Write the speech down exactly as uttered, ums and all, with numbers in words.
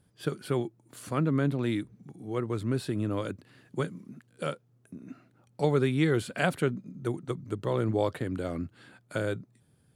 So, so fundamentally, what was missing, you know, when, uh, over the years after the, the the Berlin Wall came down, uh,